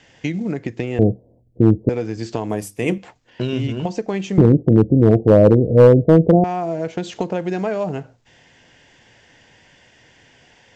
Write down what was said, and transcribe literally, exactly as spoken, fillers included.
amigo, né, que tenha que às vezes estão há mais tempo uhum. e, consequentemente, na minha opinião, claro, é encontrar a chance de encontrar a vida é maior, né?